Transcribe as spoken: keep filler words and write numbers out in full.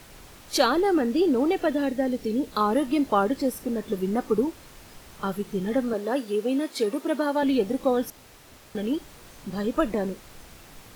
చాలా మంది నూనె పదార్థాలు తిని ఆరోగ్యం పాడు చేసుకున్నట్లు విన్నప్పుడు అవి తినడం వల్ల ఏవైనా చెడు ప్రభావాలు ఎదుర్కోవాల్సి భయపడ్డాను.